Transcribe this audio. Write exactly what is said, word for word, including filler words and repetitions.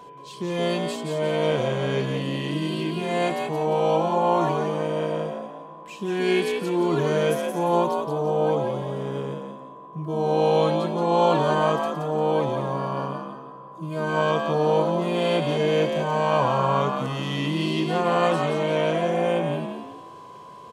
Święcie imię Twoje, przyjdź królestwo Twoje, bądź wola Twoja, jako w niebie, tak i na ziemi.